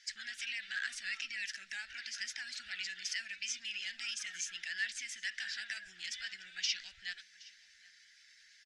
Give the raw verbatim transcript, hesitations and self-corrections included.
მონაწილეებმა ასევე კიდევ ერთხელ გააპროტესტეს თავისუფალი ზონის წევრების მირიამ დეისაძის, ნიკა ნარციასა და კახა გაგუნიას პატიმრობაში ყოფნა.